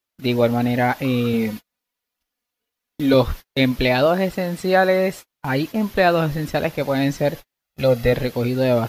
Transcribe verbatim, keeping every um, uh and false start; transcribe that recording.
De igual manera, eh, los empleados esenciales, hay empleados esenciales que pueden ser los de recogido de